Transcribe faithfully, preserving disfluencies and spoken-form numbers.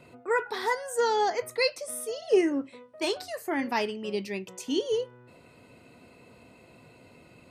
Rapunzel, it's great to see you. Thank you for inviting me to drink tea.